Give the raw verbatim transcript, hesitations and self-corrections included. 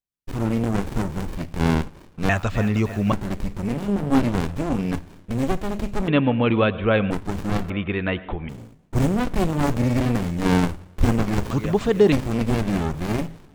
bũrũri-inĩ wa South Africa. Yatabanĩrio kuma mweri wa June nginya tarĩki ikũmi na ĩmwe mweri wa Julai mwaka wa ngiri igĩrĩ na ikũmi. Mwaka wa ngiri igĩrĩ na inya Football Federation